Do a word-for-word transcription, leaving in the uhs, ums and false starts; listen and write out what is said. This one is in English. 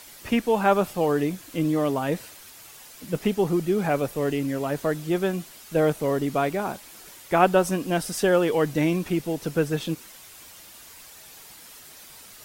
people have authority in your life, the people who do have authority in your life are given their authority by God. God doesn't necessarily ordain people to positions